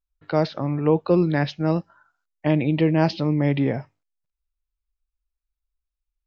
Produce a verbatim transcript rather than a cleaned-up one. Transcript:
broadcast on local, national, and international media.